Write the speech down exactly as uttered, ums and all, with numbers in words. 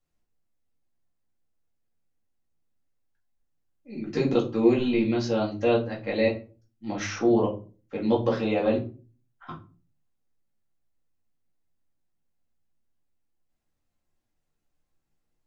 تقدر تقول لي مثلا ثلاث اكلات مشهوره في المطبخ الياباني؟